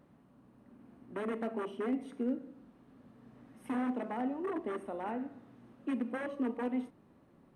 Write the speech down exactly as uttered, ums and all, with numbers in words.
Deve estar conscientes que se não trabalham, não têm salário e depois não podem